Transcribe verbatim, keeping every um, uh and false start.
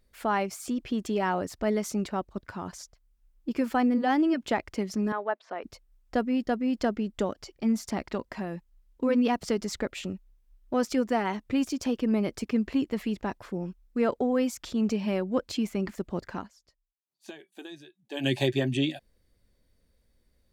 five C P D hours by listening to our podcast. You can find the learning objectives on our website, w w w dot instech dot co, or in the episode description. Whilst you're there, please do take a minute to complete the feedback form. We are always keen to hear what you think of the podcast. So, for those that don't know K P M G,